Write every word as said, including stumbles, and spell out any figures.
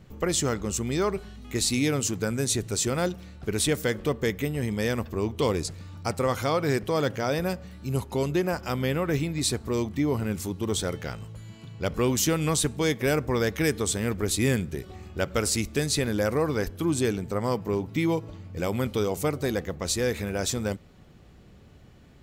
Precios al consumidor que siguieron su tendencia estacional, pero sí afectó a pequeños y medianos productores, a trabajadores de toda la cadena y nos condena a menores índices productivos en el futuro cercano. La producción no se puede crear por decreto, señor presidente. La persistencia en el error destruye el entramado productivo, el aumento de oferta y la capacidad de generación de empleo.